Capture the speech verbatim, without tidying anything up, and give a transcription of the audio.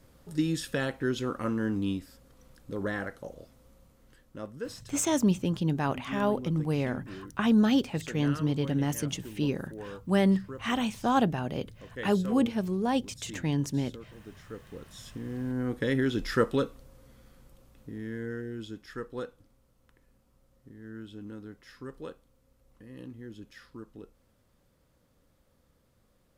These factors are underneath the radical. Now, this, this has me thinking about how and where I might have transmitted a message of fear when, had I thought about it, okay, I so would have liked to transmit. The triplets. Here, okay, here's a triplet. Here's a triplet. Here's another triplet. And here's a triplet.